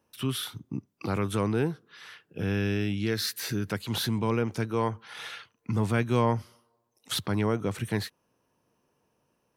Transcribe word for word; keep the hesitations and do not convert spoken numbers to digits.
Chrystus narodzony jest takim symbolem tego nowego, wspaniałego afrykańskiego